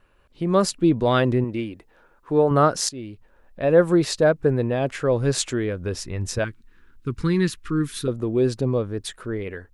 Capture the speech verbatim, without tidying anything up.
He must be blind indeed, who will not see, at every step in the natural history of this insect, the plainest proofs of the wisdom of its creator.